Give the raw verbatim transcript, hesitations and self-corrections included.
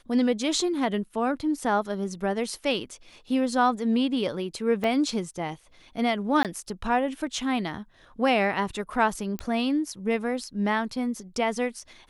When the magician had informed himself of his brother's fate, he resolved immediately to revenge his death, and at once departed for China, where, after crossing plains, rivers, mountains, deserts,